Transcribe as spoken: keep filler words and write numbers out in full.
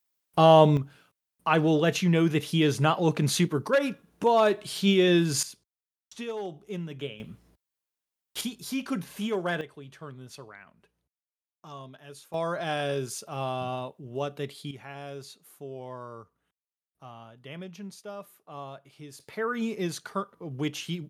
Um, I will let you know that he is not looking super great, but he is still in the game. He he could theoretically turn this around. Um, as far as uh, what that he has for uh, damage and stuff, uh, his parry is cur- which he